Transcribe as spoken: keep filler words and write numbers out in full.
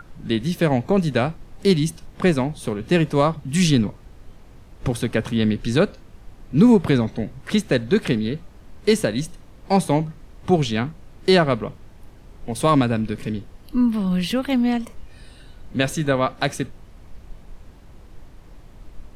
les différents candidats et listes présents sur le territoire du Giennois. Pour ce quatrième épisode, nous vous présentons Christelle Decrémier et sa liste Ensemble pour Gien et Arablois. Bonsoir Madame Decrémier. Bonjour Emerald. Merci d'avoir accepté